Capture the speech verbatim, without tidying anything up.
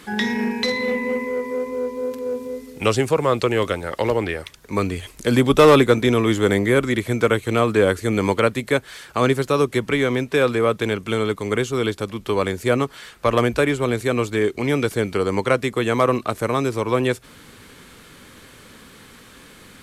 Nos informa Antonio Ocaña. Hola, buen día. Buen día. El diputado alicantino Luis Berenguer, dirigente regional de Acción Democrática, ha manifestado que previamente al debate en el Pleno del Congreso del Estatuto Valenciano, parlamentarios valencianos de Unión de Centro Democrático llamaron a Fernández Ordóñez